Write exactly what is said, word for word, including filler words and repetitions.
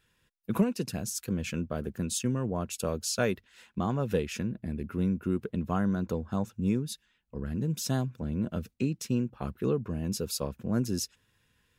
According to tests commissioned by the consumer watchdog site Mamavation and the Green Group Environmental Health News, a random sampling of eighteen popular brands of soft lenses